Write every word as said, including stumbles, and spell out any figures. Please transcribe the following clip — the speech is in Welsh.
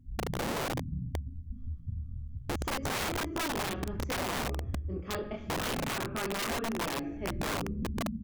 Sut mae detholiad naturiol yn cael effaith ar bioamrywiaeth heddiw?